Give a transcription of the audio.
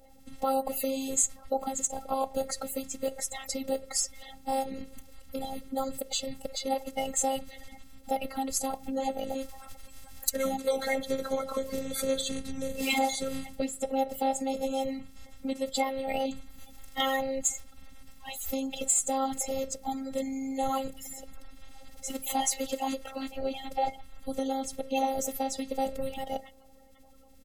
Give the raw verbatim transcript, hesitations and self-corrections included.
biographies, all kinds of stuff, art books, graffiti books, tattoo books, um, you know, non-fiction, fiction, everything, so that you kind of start from there, really. And it all came together quite quickly in the first year, didn't it? Yeah, awesome. we, we had the first meeting in middle of January, and I think it started on the ninth, so the first week of April, I think we had it, or the last, but yeah, it was the first week of April we had it.